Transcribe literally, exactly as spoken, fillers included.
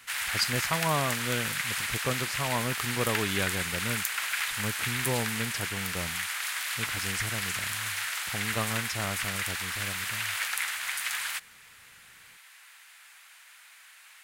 자신의 상황을, 어떤 객관적 상황을 근거라고 이야기한다면 정말 근거 없는 자존감을 가진 사람이다. 건강한 자아상을 가진 사람이다.